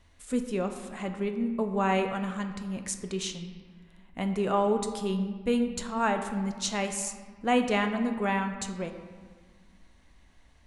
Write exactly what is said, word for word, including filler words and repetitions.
Frithiof had ridden away on a hunting expedition, and the old king, being tired from the chase, lay down on the ground to rest.